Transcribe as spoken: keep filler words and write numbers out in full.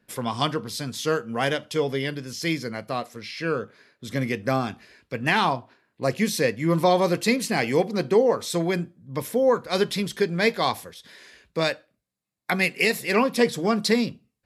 from one hundred percent certain right up till the end of the season. I thought for sure it was going to get done. But now, like you said, you involve other teams now. You open the door. So when before, other teams couldn't make offers. But, I mean, if it only takes one team.